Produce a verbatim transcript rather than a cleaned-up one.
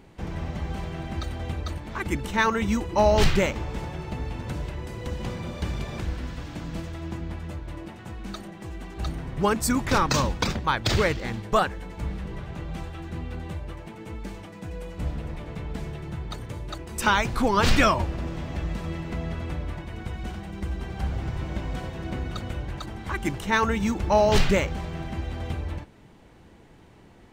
I can counter you all day. One two combo, my bread and butter. Taekwondo. I can counter you all day.